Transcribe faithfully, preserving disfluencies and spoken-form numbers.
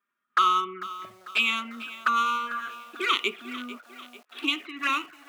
Um, and, uh, yeah, if you can't do that,